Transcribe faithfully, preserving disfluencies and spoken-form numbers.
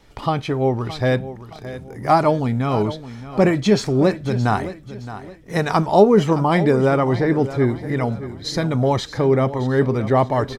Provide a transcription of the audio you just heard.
punch over his head. God only knows. But it just lit the night. And I'm always reminded that I was able to, you know, send a Morse code up and we were able to drop our